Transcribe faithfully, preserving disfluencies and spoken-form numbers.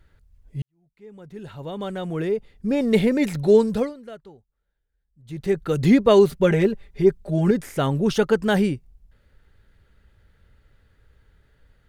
यू.के.मधील हवामानामुळे मी नेहमीच गोंधळून जातो. जिथे कधी पाऊस पडेल हे कोणीच सांगू शकत नाही.